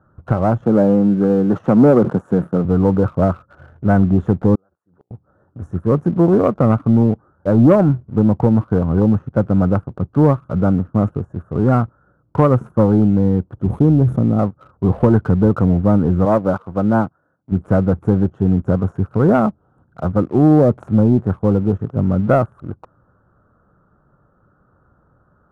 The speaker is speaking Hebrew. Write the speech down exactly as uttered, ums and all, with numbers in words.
המטרה שלהם זה לשמר את הספר ולא בהכרח להנגיש אותו לציבור. בספריות ציבוריות אנחנו היום במקום אחר, היום בשיטת המדף הפתוח, אדם נכנס לספרייה, כל הספרים פתוחים לפניו, הוא יכול לקבל כמובן עזרה והכוונה מצד הצוות שנמצא בספרייה, אבל הוא עצמאית יכול לגשת למדף,